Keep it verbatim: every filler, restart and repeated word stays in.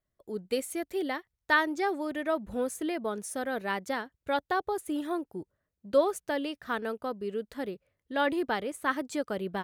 ଉଦ୍ଦେଶ୍ୟ ଥିଲା ତାଞ୍ଜାୱୁରର ଭୋଁସଲେ ବଂଶର ରାଜା ପ୍ରତାପ ସିଂହଙ୍କୁ ଦୋସ୍ତ ଅଲ୍ଲୀ ଖାନଙ୍କ ବିରୁଦ୍ଧରେ ଲଢ଼ିବାରେ ସାହାଯ୍ୟ କରିବା ।